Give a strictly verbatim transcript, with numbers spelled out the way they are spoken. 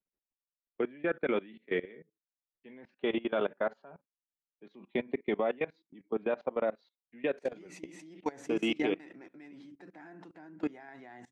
Pues yo ya te lo dije, ¿eh? Tienes que ir a la casa, es urgente que vayas y pues ya sabrás. Yo ya te Sí, sí, advertí, sí, pues te sí, sí, ya dije, me, me, me dijiste tanto, tanto, ya, ya,